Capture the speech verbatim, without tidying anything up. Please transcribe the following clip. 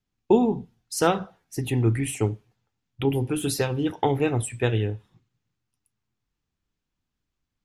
Oh! ça, c'est une locution, dont on peut se servir envers un supérieur.